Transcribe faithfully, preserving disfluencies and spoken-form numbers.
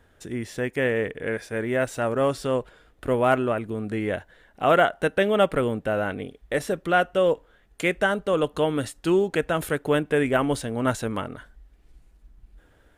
y sé que sería sabroso probarlo algún día. Ahora, te tengo una pregunta, Dani. Ese plato, ¿qué tanto lo comes tú? ¿Qué tan frecuente, digamos, en una semana?